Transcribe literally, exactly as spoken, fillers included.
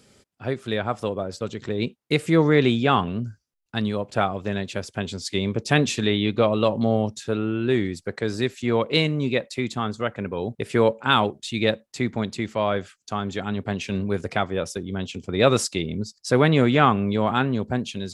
hopefully I have thought about this logically. If you're really young and you opt out of the N H S pension scheme, potentially you've got a lot more to lose, because if you're in, you get two times reckonable. If you're out, you get two point two five times your annual pension, with the caveats that you mentioned for the other schemes. So when you're young, your annual pension is